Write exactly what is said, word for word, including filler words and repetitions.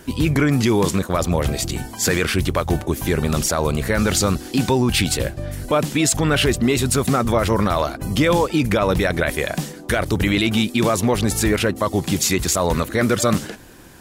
и грандиозных возможностей. Совершите покупку в фирменном салоне Хендерсон и получите подписку на шесть месяцев на два журнала «Гео» и «Гала-биография», карту привилегий и возможность совершать покупки в сети салонов Хендерсон